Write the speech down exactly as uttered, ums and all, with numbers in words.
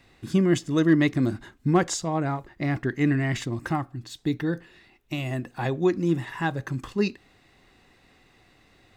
humorous delivery make him a much sought after international conference speaker, and I wouldn't even have a complete